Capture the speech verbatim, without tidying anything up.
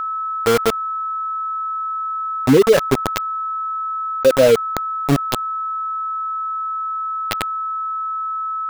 maybe I